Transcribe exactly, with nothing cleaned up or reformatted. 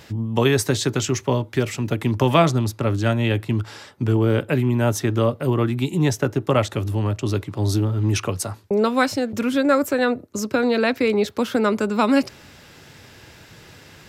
bo jesteście też już po pierwszym takim poważnym sprawdzianie, jakim były eliminacje do Euroligi i niestety porażka w dwumeczu z ekipą z Miskolca. No właśnie, drużynę oceniam zupełnie lepiej niż poszły nam te dwa mecze.